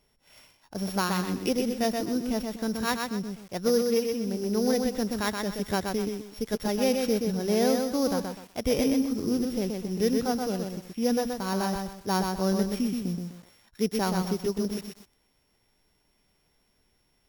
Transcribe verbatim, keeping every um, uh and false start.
Og så svarer han, et af de første udkast til kontrakten, jeg ved ikke hvilken, men i nogle af de kontrakter, sekretariatschefen har lavet, stod der, at det enten kunne udbetales til en lønkonto eller til firmas far Lars Boje Mathiesen. Ritzau har set dokumentation.